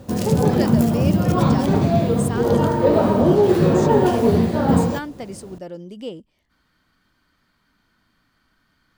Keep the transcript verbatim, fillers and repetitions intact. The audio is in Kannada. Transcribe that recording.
ಕುಂಭಕದ ಬೇರೊಂದು ಜಾತಿಗೆ ಸಾಂಖ್ಯಿಕ ಋಷಿಗಳನ್ನು ಹಸ್ತಾಂತರಿಸುವುದರೊಂದಿಗೆ